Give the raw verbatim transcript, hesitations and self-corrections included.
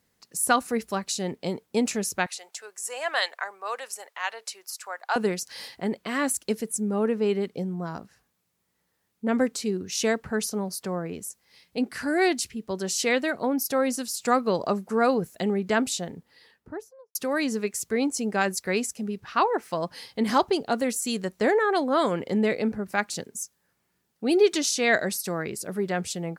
self-reflection and introspection to examine our motives and attitudes toward others and ask if it's motivated in love. Number two, share personal stories. Encourage people to share their own stories of struggle, of growth, and redemption. Personal stories of experiencing God's grace can be powerful in helping others see that they're not alone in their imperfections. We need to share our stories of redemption and